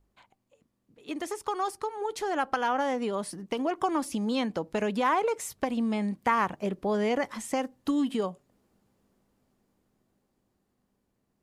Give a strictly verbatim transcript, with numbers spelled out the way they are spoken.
Y entonces conozco mucho de la palabra de Dios, tengo el conocimiento, pero ya el experimentar, el poder hacer tuyo